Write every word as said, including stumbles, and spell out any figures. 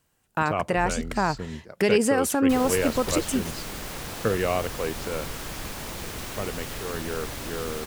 a která říká, krize osamělosti po třicítce.